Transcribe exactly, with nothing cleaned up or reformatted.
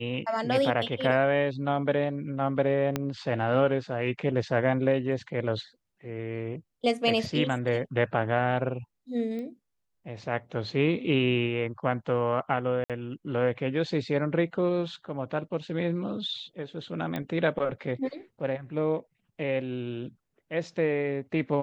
Y, Acabando ni de para que imprimir. cada vez nombren, nombren senadores ahí que les hagan leyes que los eh, Les eximan beneficia. de, de pagar. Ujú. Exacto, sí. Y en cuanto a lo del- lo de que ellos se hicieron ricos como tal por sí mismos, eso es una mentira porque, Ujú. por ejemplo, el, este tipo